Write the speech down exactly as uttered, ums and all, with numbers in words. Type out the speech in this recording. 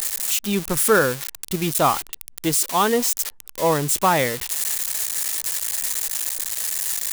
should you prefer to be thought dishonest or inspired?